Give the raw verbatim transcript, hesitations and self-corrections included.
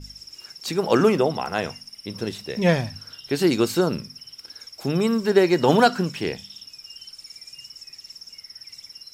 지금 언론이 너무 많아요. 인터넷 시대. 예. 그래서 이것은 국민들에게 너무나 큰 피해.